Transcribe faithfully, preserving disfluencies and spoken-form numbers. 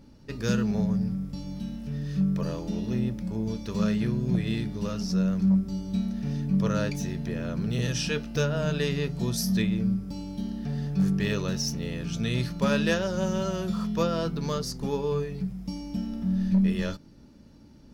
гармонь, про улыбку твою и глаза. Про тебя мне шептали кусты в белоснежных полях под Москвой. Я